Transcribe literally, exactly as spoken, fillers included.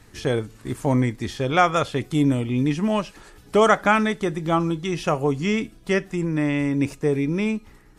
Ξέρετε, η φωνή της Ελλάδας, εκεί είναι ο ελληνισμός. Τώρα κάνε και την κανονική εισαγωγή και την ε, νυχτερινή